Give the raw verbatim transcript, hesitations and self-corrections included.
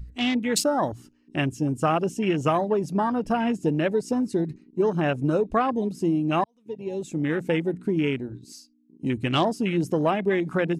and yourself. And since Odysee is always monetized and never censored, you'll have no problem seeing all the videos from your favorite creators. You can also use the library credits